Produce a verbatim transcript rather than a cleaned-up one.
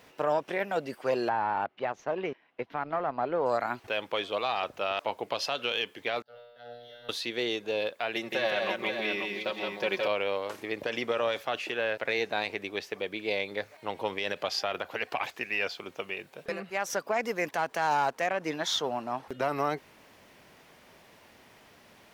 proprio di quella piazza lì e fanno la malora. È un po' isolata, poco passaggio e più che altro non si vede all'interno, quindi diciamo, un territorio diventa libero e facile preda anche di queste baby gang. Non conviene passare da quelle parti lì assolutamente. Quella piazza qua è diventata terra di nessuno. Danno anche